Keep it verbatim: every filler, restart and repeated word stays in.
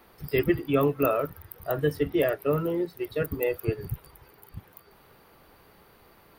David Youngblood, and the city attorney is Richard Mayfield.